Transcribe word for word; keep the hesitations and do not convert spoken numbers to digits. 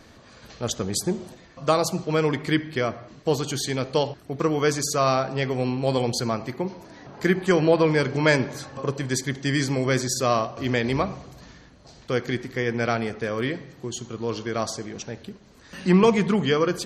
Na što mislim? Danas smo pomenuli Kripkea, pozvaću se i na to, upravo u vezi sa njegovom modalnom semantikom. Kripkeov modalni argument protiv deskriptivizma u vezi sa imenima, to je kritika jedne ranije teorije, koju su predložili Russell i još neki. I mnogi drugi, evo